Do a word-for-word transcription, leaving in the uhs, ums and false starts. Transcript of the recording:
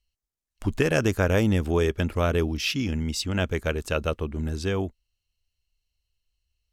Puterea de care ai nevoie pentru a reuși în misiunea pe care ți-a dat-o Dumnezeu